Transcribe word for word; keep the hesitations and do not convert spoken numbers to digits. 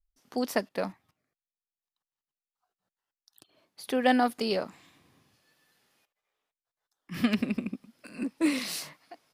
पूछ सकते हो। Student of the year.